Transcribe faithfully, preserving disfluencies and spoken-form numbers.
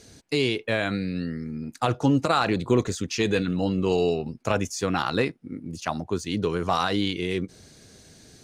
E um, al contrario di quello che succede nel mondo tradizionale, diciamo così, dove vai e